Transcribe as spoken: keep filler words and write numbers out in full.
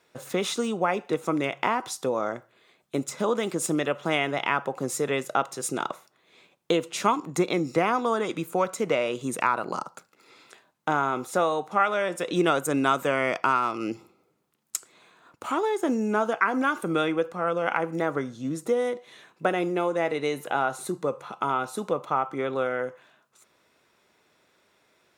officially wiped it from their app store until they can submit a plan that Apple considers up to snuff. If Trump didn't download it before today, he's out of luck. Um, so Parler is, you know, it's another, um, Parler is another, I'm not familiar with Parler. I've never used it, but I know that it is uh, super, uh, super popular